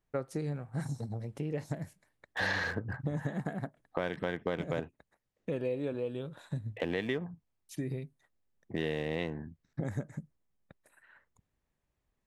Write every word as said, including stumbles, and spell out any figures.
Oxígeno. Mentira. ¿Cuál, cuál, cuál, cuál? El helio, el helio. ¿El helio? Sí. Bien.